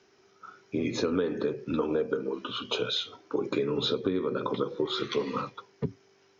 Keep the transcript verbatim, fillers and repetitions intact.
Inizialmente non ebbe molto successo, poiché non sapeva da cosa fosse formato.